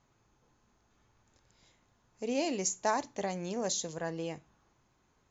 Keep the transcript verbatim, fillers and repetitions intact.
really старт ранила шевроле